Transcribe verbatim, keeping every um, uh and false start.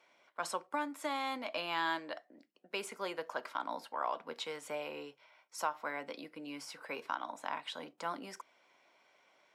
Russell Brunson and basically the ClickFunnels world, which is a software that you can use to create funnels. I actually don't use